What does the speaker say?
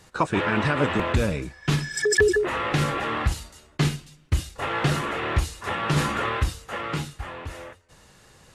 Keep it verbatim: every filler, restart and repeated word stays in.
coffee and have a good day.